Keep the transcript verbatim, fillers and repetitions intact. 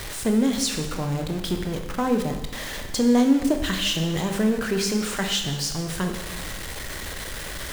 finesse required in keeping it private, to lend the passion ever-increasing freshness on fan-